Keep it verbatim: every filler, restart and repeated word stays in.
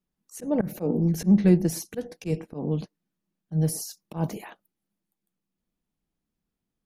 Similar folds include the split gatefold and the spadia.